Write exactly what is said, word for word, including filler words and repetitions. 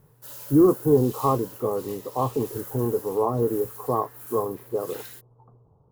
European cottage gardens often contained a variety of crops grown together.